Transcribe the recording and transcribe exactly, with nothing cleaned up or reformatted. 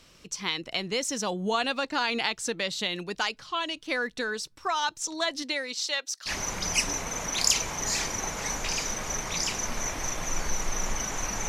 tenth, and this is a one-of-a-kind exhibition with iconic characters, props, legendary ships.